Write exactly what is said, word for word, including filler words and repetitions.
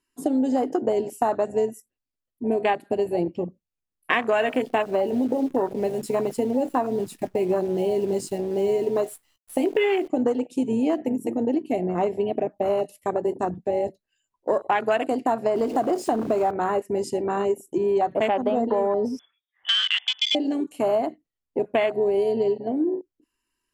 mostrando do jeito dele, sabe? Às vezes, o meu gato, por exemplo, agora que ele tá velho, mudou um pouco, mas antigamente ele não gostava muito de ficar pegando nele, mexendo nele, mas sempre quando ele queria, tem que ser quando ele quer, né? Aí vinha pra perto, ficava deitado perto. Agora que ele tá velho, ele tá deixando pegar mais, mexer mais, e até tá quando ele, ele não quer, eu pego ele, ele não,